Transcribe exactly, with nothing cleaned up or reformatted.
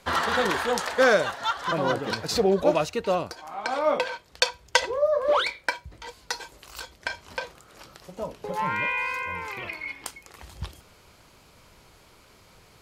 설탕이 있어? 네. 한번 먹을게. 아, 진짜 먹을까? 어, 맛있겠다. 설탕, 설탕 있나?